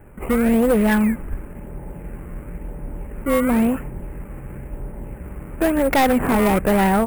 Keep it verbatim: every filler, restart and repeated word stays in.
คืนนี้หรือยังรู้ไหมเรื่องมันกลายเป็นข่าวใหญ่ไปแล้ว